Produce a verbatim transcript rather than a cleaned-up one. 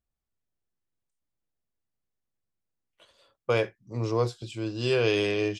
Ouais, je vois ce que tu veux dire et